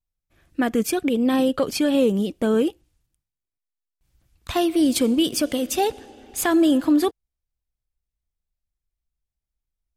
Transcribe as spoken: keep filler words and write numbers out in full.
mà từ trước đến nay cậu chưa hề nghĩ tới. Thay vì chuẩn bị cho cái chết, sao mình không giúp